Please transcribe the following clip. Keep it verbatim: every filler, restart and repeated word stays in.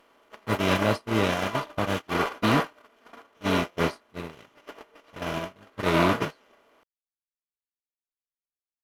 serían las ideales para yo ir y pues que sean increíbles.